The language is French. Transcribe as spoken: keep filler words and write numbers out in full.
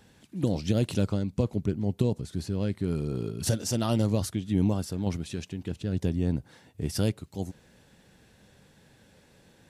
Non, je dirais qu'il a quand même pas complètement tort, parce que c'est vrai que ça, ça n'a rien à voir ce que je dis, mais moi récemment je me suis acheté une cafetière italienne, et c'est vrai que quand vous